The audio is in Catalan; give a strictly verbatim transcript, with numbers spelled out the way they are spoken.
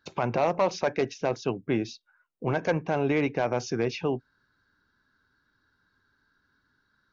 Espantada pel saqueig del seu pis, una cantant lírica decideix